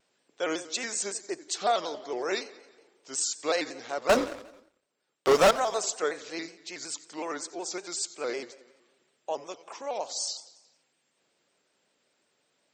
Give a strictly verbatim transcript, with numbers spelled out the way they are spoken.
There is Jesus' eternal glory displayed in heaven, but then rather strangely, Jesus' glory is also displayed on the cross.